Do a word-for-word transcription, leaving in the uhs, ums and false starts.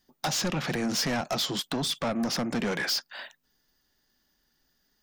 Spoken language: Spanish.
hace referencia a sus dos bandas anteriores,